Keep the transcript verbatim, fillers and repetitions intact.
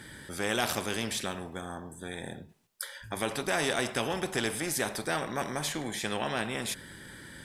ואלה החברים שלנו גם, ו... אבל אתה יודע, היתרון בטלוויזיה, אתה יודע, משהו שנורא מעניין,